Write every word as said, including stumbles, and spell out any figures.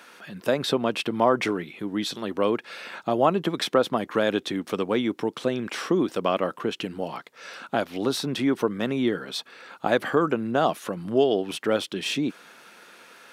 And thanks so much to Marjorie, who recently wrote, I wanted to express my gratitude for the way you proclaim truth about our Christian walk. I have listened to you for many years. I have heard enough from wolves dressed as sheep.